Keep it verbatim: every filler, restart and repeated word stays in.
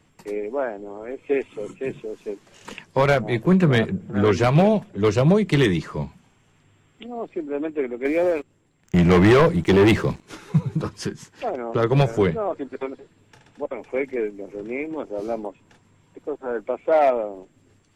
Eh, bueno, es eso, es eso. Es eso. Ahora, no, eh, cuéntame, no, ¿lo llamó lo llamó y qué le dijo? No, simplemente que lo quería ver. ¿Y lo vio y qué le dijo? Entonces, bueno, claro, ¿cómo fue? No, simplemente, bueno, fue que nos reunimos, hablamos de cosas del pasado,